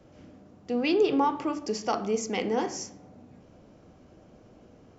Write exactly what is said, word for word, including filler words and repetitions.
do we need more proof to stop this madness